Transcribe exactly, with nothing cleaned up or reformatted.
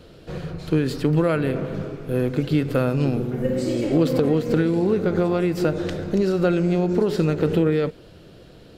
То есть убрали э, какие-то ну, острые, острые углы, как говорится. Они задали мне вопросы, на которые я